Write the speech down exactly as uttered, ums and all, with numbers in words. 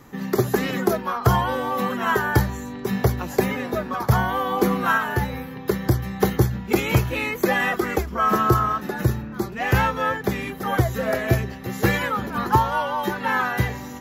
I seen it with my own eyes. I seen it with my own life. He keeps every promise. I'll never be forsaken.